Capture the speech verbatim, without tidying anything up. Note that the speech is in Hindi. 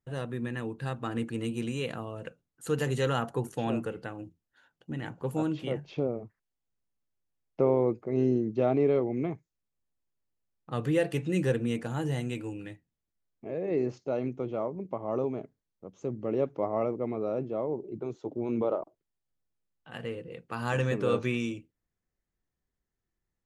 था, अभी मैंने उठा पानी पीने के लिए और सोचा कि चलो आपको फोन अच्छा। करता हूँ, तो मैंने आपको फोन अच्छा किया। अच्छा। तो कहीं जा नहीं रहे हो घूमने? अभी यार कितनी गर्मी है, कहाँ जाएंगे घूमने। अरे इस टाइम तो जाओ तुम पहाड़ों में। सबसे बढ़िया पहाड़ का मजा है, जाओ एकदम सुकून भरा। अरे अरे, पहाड़ में सबसे तो अभी बेस्ट।